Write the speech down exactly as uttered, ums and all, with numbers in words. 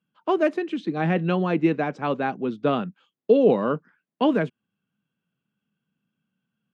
Oh, that's interesting. I had no idea that's how that was done. Or, oh, that's